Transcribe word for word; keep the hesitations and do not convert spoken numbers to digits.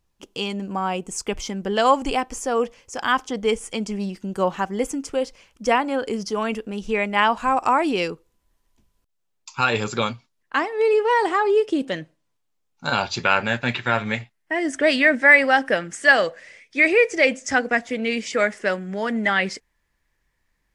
in my description below of the episode, so after this interview you can go have a listen to it. Daniel is joined with me here now. How are you? Hi, how's it going? I'm really well. How are you keeping? Ah, not too bad now. Thank you for having me. That is great. You're very welcome. So you're here today to talk about your new short film, One Night.